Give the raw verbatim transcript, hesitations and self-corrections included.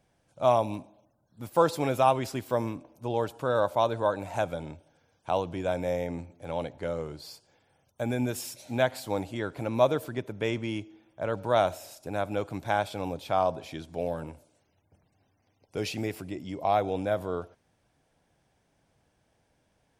Um, the first one is obviously from the Lord's Prayer, Our Father who art in heaven, hallowed be thy name, and on it goes. And then this next one here, can a mother forget the baby at her breast and have no compassion on the child that she has born? Though she may forget you, I will never